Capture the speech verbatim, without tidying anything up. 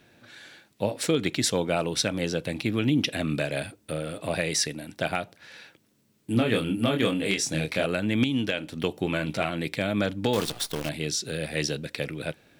A földi kiszolgáló személyzeten kívül nincs embere a helyszínen, tehát nagyon, nagyon észnél kell lenni, mindent dokumentálni kell, mert borzasztó nehéz helyzetbe kerülhet.